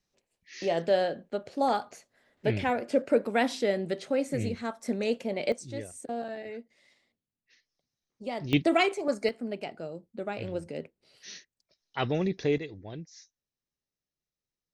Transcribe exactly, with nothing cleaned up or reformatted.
yeah, the the plot, the Mm. character progression, the choices you Mm. have to make in it, it's Yeah. just so yeah, You the writing was good from the get-go. The writing was mm. good. I've only played it once.